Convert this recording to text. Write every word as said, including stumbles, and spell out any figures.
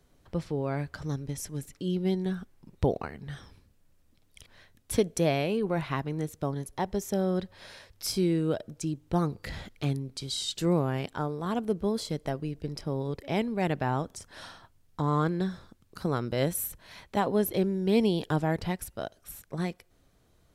before Columbus was even born. Today, we're having this bonus episode to debunk and destroy a lot of the bullshit that we've been told and read about on Columbus that was in many of our textbooks. Like,